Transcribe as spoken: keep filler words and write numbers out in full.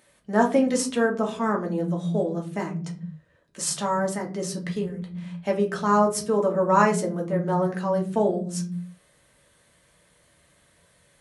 Nothing disturbed the harmony of the whole effect. The stars had disappeared. Heavy clouds filled the horizon with their melancholy folds.